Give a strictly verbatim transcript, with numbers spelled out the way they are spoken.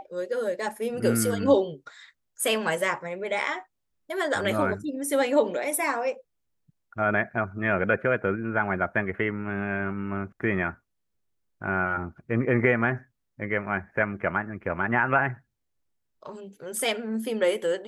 với cả, với cả phim kiểu siêu anh Ừm, hùng, xem ngoài rạp này mới đã. Nhưng mà dạo đúng này không rồi. có phim siêu anh hùng nữa hay sao ấy? Ờ, đấy, ờ, như ở cái đợt trước ấy, tớ ra ngoài rạp xem cái phim uh, cái gì nhỉ? À, End, Endgame ấy. Endgame rồi, xem kiểu mãn kiểu mãn nhãn vậy. Ông- xem phim đấy tớ